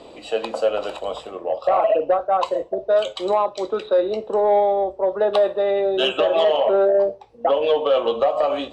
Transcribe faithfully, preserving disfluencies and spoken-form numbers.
ședințele de Consiliul Local. Da, pe data trecută nu am putut să intru, probleme de deci, internet. Domnul, da. domnul Belu, data viitoare.